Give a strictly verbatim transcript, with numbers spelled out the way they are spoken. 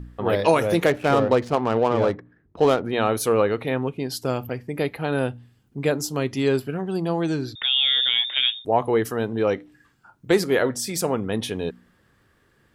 I'm right, like, oh, I right, think I found sure. like something I want to yeah. like pull that. You know, I was sort of like, okay, I'm looking at stuff. I think I kind of I'm getting some ideas, but I don't really know where this is. Walk away from it and be like, basically, I would see someone mention it,